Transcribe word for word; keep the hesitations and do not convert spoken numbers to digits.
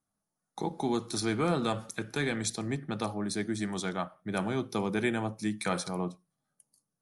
Kokkuvõttes võib öelda, et tegemist on mitmetahulise küsimusega, mida mõjutavad erinevat liiki asjaolud.